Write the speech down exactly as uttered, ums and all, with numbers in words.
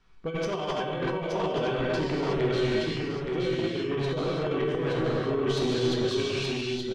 But Tom, Tom, that particular case, particular case, was going to be for overseas.